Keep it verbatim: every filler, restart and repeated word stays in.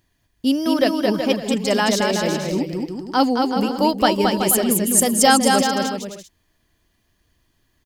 ಇನ್ನೂರಕ್ಕೂ ಹೆಚ್ಚು ಜಲಾಶಯಗಳಿದ್ದು ಅವು ವಿಕೋಪ ಎದುರಿಸಲು ಸಜ್ಜಾಗುವಷ್ಟು